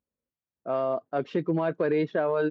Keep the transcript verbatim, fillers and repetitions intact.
अ, Akshay Kumar, Paresh Rawal